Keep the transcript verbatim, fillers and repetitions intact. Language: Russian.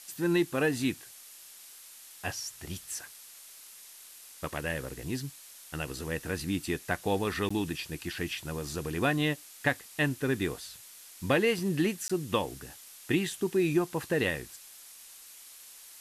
единственный паразит – острица. Попадая в организм, она вызывает развитие такого желудочно-кишечного заболевания, как энтеробиоз. Болезнь длится долго, приступы ее повторяются.